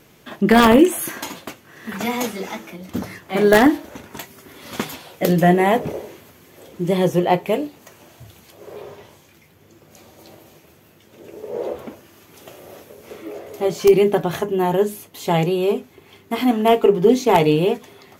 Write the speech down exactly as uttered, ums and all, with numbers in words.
جايز جهز الاكل. هلا البنات جهزوا الاكل. هاي شيرين طبختنا رز بشعريه، نحن بناكل بدون شعريه